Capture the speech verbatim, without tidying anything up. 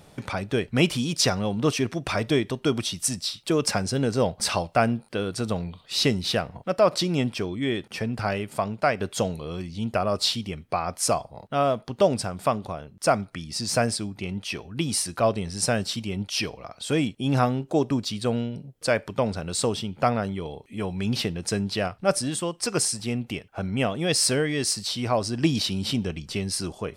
排队，媒体一讲了，我们都觉得不排队都对不起自己，就产生了这种炒单的这种现象。那到今年九月，全台房贷的总额已经达到 七点八兆，那不动产放款占比是 三十五点九， 历史高点是 三十七点九 啦，所以银行过度集中在不动产的授信当然有有明显的增加。那只是说这个时间点很妙，因为十二月十七号是例行性的理监事会，